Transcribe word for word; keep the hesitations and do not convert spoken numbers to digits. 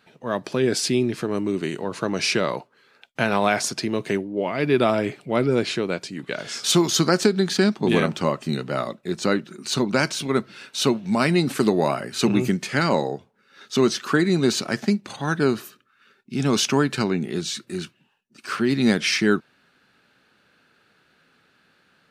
or I'll play a scene from a movie or from a show, and I'll ask the team, okay, why did I why did I show that to you guys? So so that's an example of yeah. what I'm talking about. It's I so that's what I'm so mining for the why. So mm-hmm. we can tell. So it's creating this, I think part of, you know, storytelling is is creating that shared